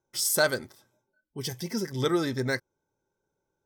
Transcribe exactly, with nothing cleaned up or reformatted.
seventh, which I think is like literally the next